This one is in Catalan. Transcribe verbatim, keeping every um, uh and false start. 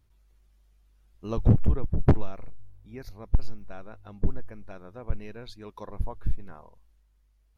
La cultura popular hi és representada amb una cantada d'havaneres i el correfoc final.